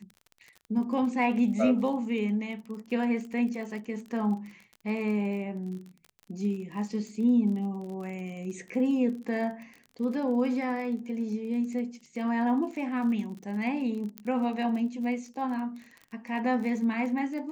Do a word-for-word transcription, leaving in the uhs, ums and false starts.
Não consegue Claro. desenvolver, né, porque o restante, essa questão, eh, de raciocínio, eh, escrita, tudo hoje a inteligência artificial ela é uma ferramenta, né, e provavelmente vai se tornar a cada vez mais mais